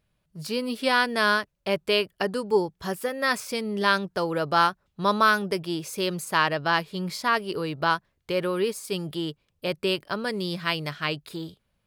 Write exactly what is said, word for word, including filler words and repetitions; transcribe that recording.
ꯖꯤꯟꯍ꯭ꯌꯥꯅ attack ꯑꯗꯨꯕꯨ ꯐꯖꯅ ꯁꯤꯟ ꯂꯥꯡ ꯇꯧꯔꯕ ꯃꯃꯥꯡꯗꯒꯤ ꯁꯦꯝ ꯁꯥꯔꯕ ꯍꯤꯡꯁꯥꯒꯤ ꯑꯣꯏꯕ ꯇꯦꯔꯣꯔꯤꯁꯠꯁꯤꯡꯒꯤ ꯑꯦꯇꯦꯛ ꯑꯃꯅꯤ ꯍꯥꯏꯅ ꯍꯥꯏꯈꯤ꯫